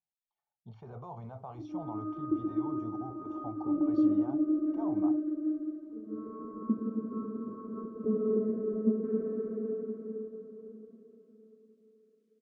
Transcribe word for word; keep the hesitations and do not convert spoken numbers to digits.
Il fait d'abord une apparition dans le clip vidéo du groupe franco-brésilien Kaoma.